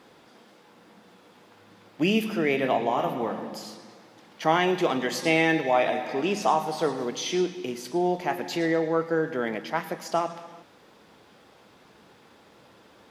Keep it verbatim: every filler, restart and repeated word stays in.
We've created a lot of words, trying to understand why a police officer would shoot a school cafeteria worker during a traffic stop.